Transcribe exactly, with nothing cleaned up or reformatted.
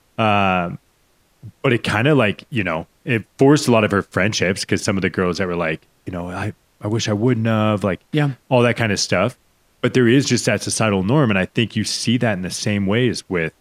Um, but it kind of like, you know, it forced a lot of her friendships because some of the girls that were like, you know, I, I wish I wouldn't have, like, yeah, all that kind of stuff. But there is just that societal norm. And I think you see that in the same ways with